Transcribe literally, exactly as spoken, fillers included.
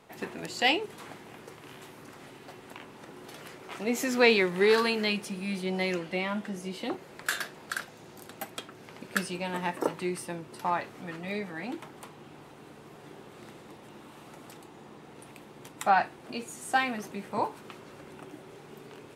to the machine. And this is where you really need to use your needle down position, because you're going to have to do some tight manoeuvring. But it's the same as before.